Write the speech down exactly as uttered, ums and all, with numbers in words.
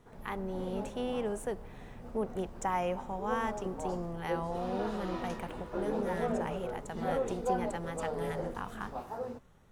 อันนี้ที่รู้สึกหงุดหงิดใจเพราะว่าจริงๆแล้วมันไปกระทบเรื่องงานสาเหตุอาจจะมาจริงๆอาจจะมาจากงานหรือเปล่าคะ